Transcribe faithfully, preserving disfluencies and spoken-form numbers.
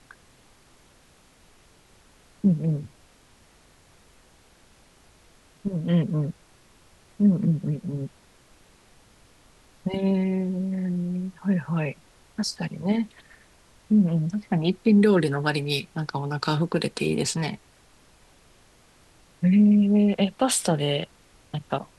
うんうん。うんうんうん。うんうんうんうん。ええ、はいはい。確かにね。うんうん。確かに一品料理の割になんかお腹膨れていいですね。えええ、パスタで、なんか